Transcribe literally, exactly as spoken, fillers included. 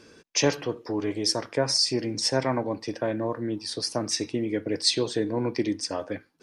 Certo è pure che i sargassi rinserrano quantità enormi di sostanze chimiche preziose non utilizzate.